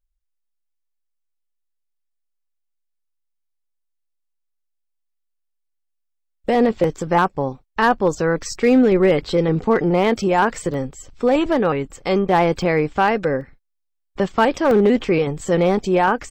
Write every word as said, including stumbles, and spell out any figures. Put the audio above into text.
Benefits of apple. Apples are extremely rich in important antioxidants, flavonoids, and dietary fiber. The phytonutrients and antioxidants